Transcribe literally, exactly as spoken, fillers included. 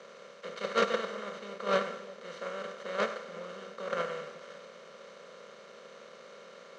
Etxeko telefono finkoen desagertzeak mugikorraren